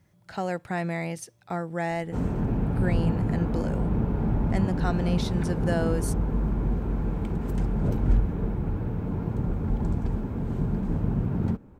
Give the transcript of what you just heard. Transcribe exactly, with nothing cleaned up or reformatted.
color primaries are red, green, and blue, and the combinations of those